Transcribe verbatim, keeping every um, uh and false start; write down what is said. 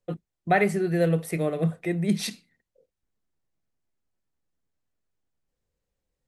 Varie sedute dallo psicologo, che dici?